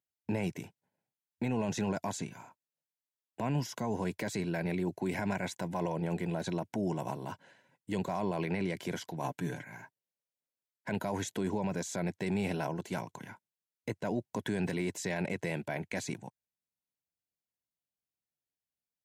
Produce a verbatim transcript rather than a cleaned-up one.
Neiti, minulla on sinulle asiaa. Vanhus kauhoi käsillään ja liukui hämärästä valoon jonkinlaisella puulavalla, jonka alla oli neljä kirskuvaa pyörää. Hän kauhistui huomatessaan, ettei miehellä ollut jalkoja, että ukko työnteli itseään eteenpäin käsivo.